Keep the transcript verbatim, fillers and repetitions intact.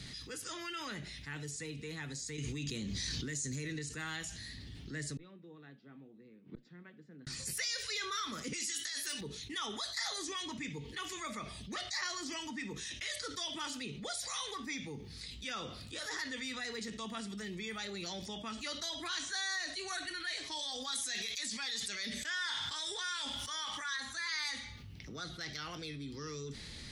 What's going on? Have a safe day. Have a safe weekend. Listen, Hate in Disguise. Listen, we don't do all that drama over here. Return back to sender. Say it for your mama. It's just that simple. No, what the hell is wrong with people? No, for real, for real. What the hell is wrong with people? It's the thought process of me. What's wrong with people? Yo, you ever had to reevaluate your thought process, but then reevaluate your own thought process? Your thought process. You working today? Hold on one second. It's registering. Oh, wow. Thought process. One second. I don't mean to be rude.